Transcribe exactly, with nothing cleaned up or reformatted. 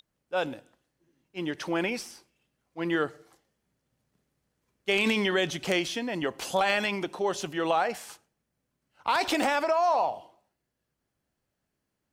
doesn't it? In your twenties, when you're gaining your education and you're planning the course of your life, I can have it all.